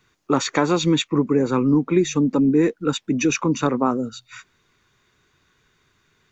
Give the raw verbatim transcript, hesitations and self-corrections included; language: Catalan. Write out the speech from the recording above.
Les cases més properes al nucli són també les pitjor conservades.